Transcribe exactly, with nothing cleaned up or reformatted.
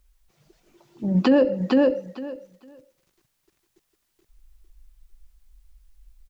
Deux, deux, deux, deux.